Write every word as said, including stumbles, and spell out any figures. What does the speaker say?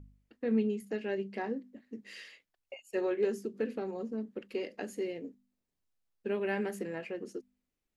feminista radical. Se volvió súper famosa porque hace programas en las redes sociales